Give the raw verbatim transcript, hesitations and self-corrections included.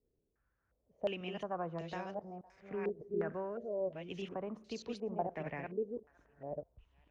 S'alimenta de vegetals, fruits, llavors i diferents tipus d'invertebrats.